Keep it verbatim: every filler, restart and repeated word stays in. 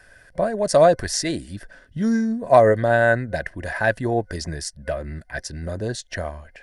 By what I perceive, you are a man that would have your business done at another's charge.